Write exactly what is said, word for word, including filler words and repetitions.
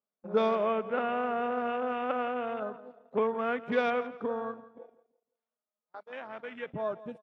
دادم کمکم کن. همه همه یه پارچه